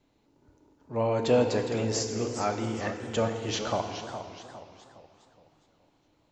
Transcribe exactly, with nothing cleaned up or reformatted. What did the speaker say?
Roger Jenkins, Lut Ali, and John Hitchcock.